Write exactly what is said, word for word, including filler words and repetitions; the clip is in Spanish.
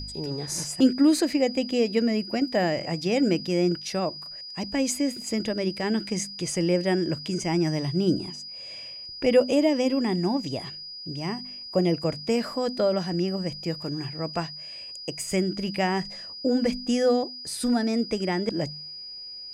y niñas. Incluso fíjate que yo me di cuenta, ayer me quedé en shock. Hay países centroamericanos que, que celebran los quince años de las niñas, pero era ver una novia, ¿ya? Con el cortejo, todos los amigos vestidos con unas ropas excéntricas, un vestido sumamente grande. La